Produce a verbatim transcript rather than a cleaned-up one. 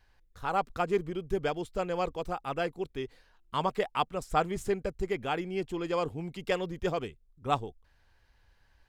খারাপ কাজের বিরুদ্ধে ব্যবস্থা নেওয়ার কথা আদায় করতে আমাকে আপনার সার্ভিস সেন্টার থেকে গাড়ি নিয়ে চলে যাওয়ার হুমকি কেন দিতে হবে? গ্রাহক